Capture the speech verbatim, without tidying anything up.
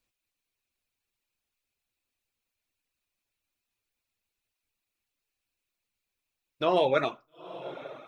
No, bueno.